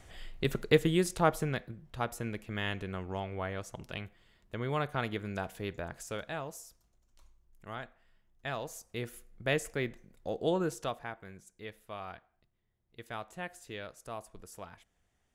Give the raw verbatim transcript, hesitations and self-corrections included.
If a, if a user types in the types in the command in a wrong way or something, then we want to kind of give them that feedback. So else, right? Else, if basically all, all this stuff happens if uh, if our text here starts with a slash.